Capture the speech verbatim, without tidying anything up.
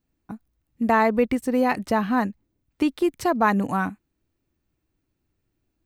Diabetes ᱨᱮᱭᱟᱜ ᱡᱟᱦᱟᱱ ᱛᱤᱠᱤᱪᱪᱷᱟ ᱵᱟᱹᱱᱩᱜᱼᱟ ᱾